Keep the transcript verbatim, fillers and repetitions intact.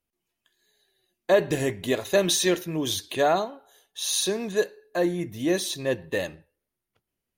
Ad d-heyyiɣ tamsirt n uzekka send ad yi-d-yas naddam.